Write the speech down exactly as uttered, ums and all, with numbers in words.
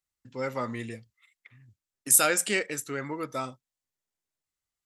tipo de familia. Y sabes que estuve en Bogotá